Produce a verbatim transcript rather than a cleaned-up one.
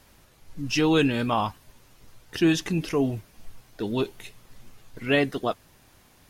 Julie Newmar, Cruise Control, The Look, Red Lip.